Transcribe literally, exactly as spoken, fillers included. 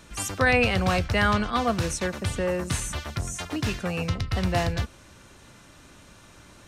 Spray and wipe down all of the surfaces, squeaky clean, and then